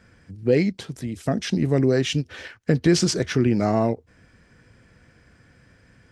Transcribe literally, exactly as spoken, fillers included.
weight the function evaluation. And this is actually now